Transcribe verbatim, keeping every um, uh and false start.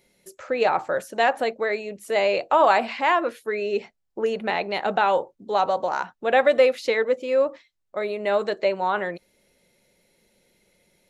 pre-offer. So that's like where you'd say, oh, I have a free lead magnet about blah, blah, blah, whatever they've shared with you, or you know that they want or need.